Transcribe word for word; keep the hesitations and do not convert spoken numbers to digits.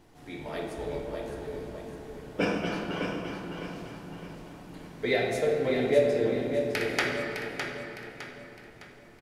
be mindful of what you're doing. But yeah, so when you get to, when you get to